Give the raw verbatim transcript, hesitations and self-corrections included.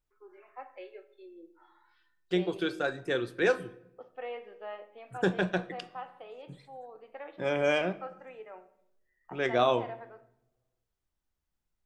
Inclusive um passeio que... Quem construiu a cidade inteira? Os presos? Os presos, é. Tem um passeio que você passeia, tipo, literalmente uhum. eles construíram. A legal.